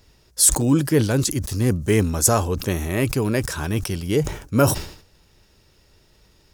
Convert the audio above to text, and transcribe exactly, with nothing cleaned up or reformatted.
school کے lunch اتنے بے مزہ ہوتے ہیں کہ انہیں کھانے کے لیے میں